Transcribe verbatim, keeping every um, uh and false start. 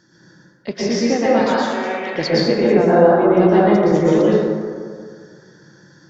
Existe además una práctica especializada orientada en estos roles.